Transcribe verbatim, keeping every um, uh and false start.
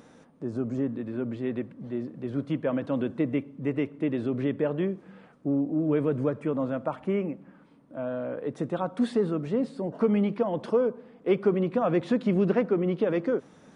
des, objets, des, objets, des, des, des outils permettant de détecter des objets perdus, où, où est votre voiture dans un parking, euh, et cetera. Tous ces objets sont communicants entre eux et communicants avec ceux qui voudraient communiquer avec eux.